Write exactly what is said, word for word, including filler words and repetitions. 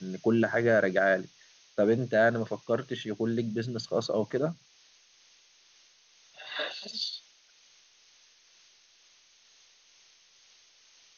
ان كل حاجه راجعه لي. طب انت يعني ما فكرتش يكون ليك بيزنس خاص او كده؟